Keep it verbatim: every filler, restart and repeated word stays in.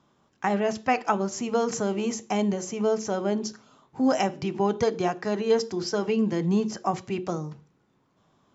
I respect our civil service and the civil servants who have devoted their careers to serving the needs of people